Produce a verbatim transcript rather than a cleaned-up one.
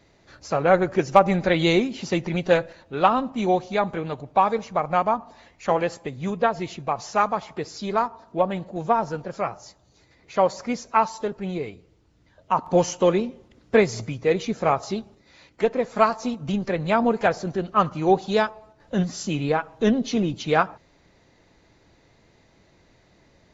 să aleagă câțiva dintre ei și să-i trimită la Antiohia împreună cu Pavel și Barnaba și au ales pe Iuda, zi și Barsaba și pe Sila, oameni cu vază între frați. Și au scris astfel prin ei: apostolii, prezbiterii și frații, către frații dintre neamuri care sunt în Antiohia, în Siria, în Cilicia,